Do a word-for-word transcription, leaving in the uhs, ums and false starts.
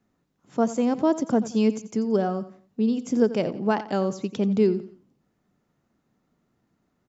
For Singapore to continue to do well we need to look at what else we can do